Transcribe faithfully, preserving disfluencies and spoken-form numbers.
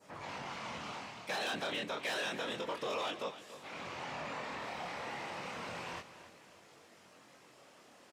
¡Qué adelantamiento, qué adelantamiento por todo lo alto!